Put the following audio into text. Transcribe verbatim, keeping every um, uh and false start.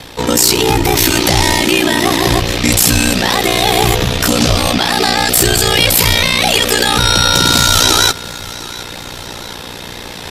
教えて二人はいつまでこのまま続いてゆくの？